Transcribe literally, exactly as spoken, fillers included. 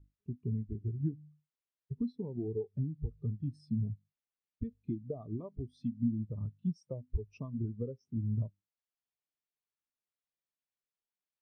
tutto nei pay-per-view. E questo lavoro è importantissimo perché dà la possibilità a chi sta approcciando il wrestling da